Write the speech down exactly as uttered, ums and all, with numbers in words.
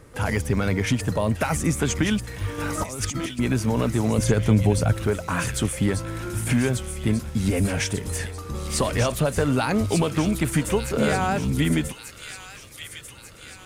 Tagesthema einer Geschichte bauen. Das ist das Spiel. Ausgespielt jedes Monat die Monatswertung, wo es aktuell acht zu vier für den Jänner steht. So, ihr habt heute lang um und um gefitzelt, ja. äh, wie mit